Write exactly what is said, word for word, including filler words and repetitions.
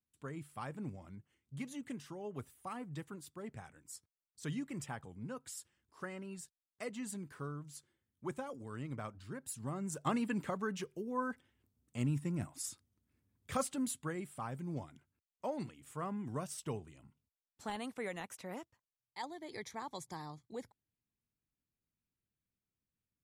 Spray five in one gives you control with five different spray patterns, so you can tackle nooks, crannies, edges, and curves without worrying about drips, runs, uneven coverage, or anything else. Custom Spray five in one, only from Rust-Oleum. Planning for your next trip? Elevate your travel style with